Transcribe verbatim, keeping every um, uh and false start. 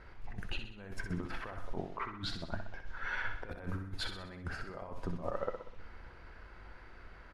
accumulated with Frackle Cruise Night that had routes running throughout the borough.